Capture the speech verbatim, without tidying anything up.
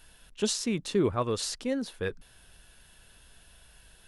Just see too how those skins fit.